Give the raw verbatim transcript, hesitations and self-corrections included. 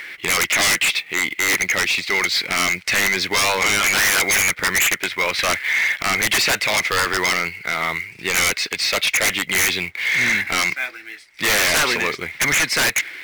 you know, he coached. He, he even coached his daughter's um, team as well, and, and they ended up winning the premiership as well. So um, he just had time for everyone, and um, you know, it's it's such tragic news, and um, sadly missed. Yeah, sadly absolutely. Missed. And we should say